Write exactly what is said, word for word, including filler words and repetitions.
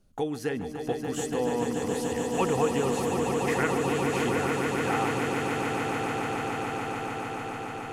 Kouzelník pokus to odhodil.